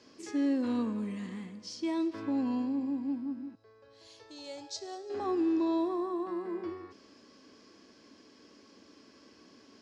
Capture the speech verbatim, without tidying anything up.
次偶然相逢，烟尘蒙蒙。